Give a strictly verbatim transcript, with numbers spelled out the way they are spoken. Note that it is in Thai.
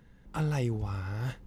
อะไรวะ